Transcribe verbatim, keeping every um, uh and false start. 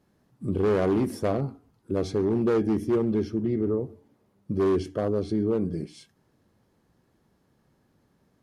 Realiza la segunda edición de su libro de espadas y duendes.